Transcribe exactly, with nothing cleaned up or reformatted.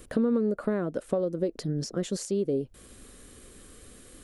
Come among the crowd that follow the victims, I shall see thee.